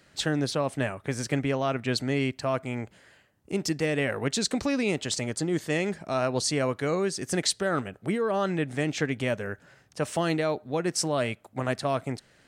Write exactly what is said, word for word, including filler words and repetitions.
turn this off now because it's going to be a lot of just me talking into dead air, which is completely interesting. It's a new thing. Uh, we'll see how it goes. It's an experiment. We are on an adventure together to find out what it's like when I talk in